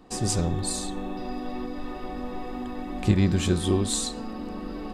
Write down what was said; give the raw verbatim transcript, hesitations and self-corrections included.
precisamos. Querido Jesus,